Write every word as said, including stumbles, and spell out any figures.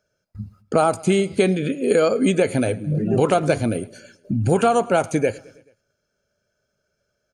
প্রার্থী ই দেখে নাই, ভোটার দেখে নাই, ভোটারও প্রার্থী দেখে।